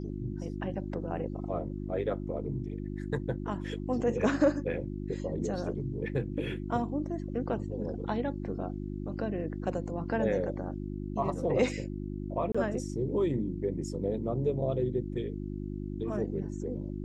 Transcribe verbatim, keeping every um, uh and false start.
アイラップがあれば。はい。アイラップあるんで。あ、本当ですか。ええ、結構愛用してるんで。あ、本当ですか。よかったですね。アイラップが分かる方と分からない方いるので。あ、そうなんですか。あれだってすごい便利ですよね。はい、何でもあれ入れて、冷蔵庫に必要な。